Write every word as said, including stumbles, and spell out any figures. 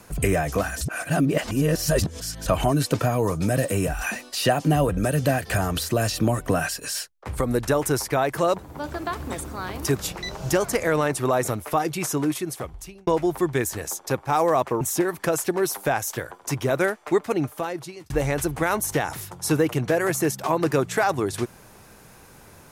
A I Glass. To harness the power of Meta A I. Shop now at meta.com slash smart glasses. From the Delta Sky Club. Welcome back, Miss Klein. To Delta Airlines relies on five G solutions from T-Mobile for Business to power up and serve customers faster. Together, we're putting five G into the hands of ground staff so they can better assist on-the-go travelers with